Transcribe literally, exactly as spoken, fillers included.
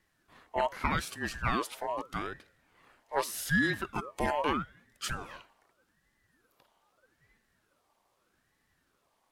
When Christ was raised from the dead, receive abundant joy.